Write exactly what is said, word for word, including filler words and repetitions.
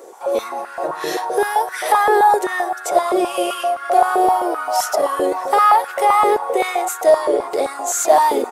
Look how the tables turn. I've got this dirt inside.